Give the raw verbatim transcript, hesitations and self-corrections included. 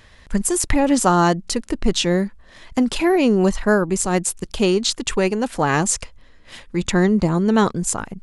Princess Parizade took the pitcher, and carrying with her besides the cage, the twig, and the flask, returned down the mountainside.